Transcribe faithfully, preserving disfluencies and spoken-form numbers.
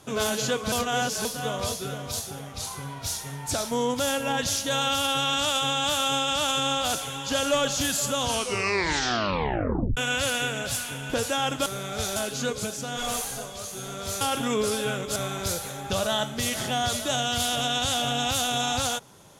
لشه پر از افتاده تموم لشکر جلوش ایستاده پدر بچه پسر روی دارن میخندن